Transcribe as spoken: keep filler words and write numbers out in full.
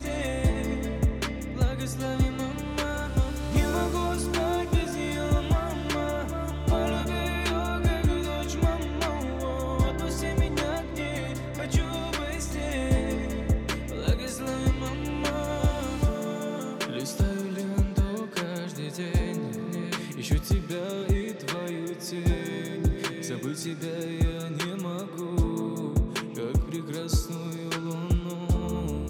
Благослови, мама. Не могу спать без нее, мама. Полюби ее, как дочь, мама. Отпусти меня к ней, хочу быстрее. Благослови, мама. Листаю ленту каждый день, ищу тебя и твою тень. Забыть тебя я не могу, как прекрасную луну.